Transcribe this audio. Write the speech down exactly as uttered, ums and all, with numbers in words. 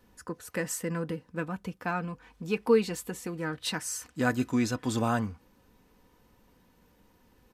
biskupské synody ve Vatikánu. Děkuji, že jste si udělal čas. Já děkuji za pozvání.